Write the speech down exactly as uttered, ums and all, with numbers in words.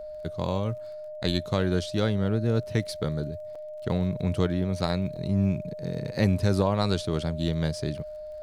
کار اگه کاری داشتی یا ایمیل بده یا تکست بهم بده که اون اونطوری مثلا این انتظار نداشته باشم که یه مسیج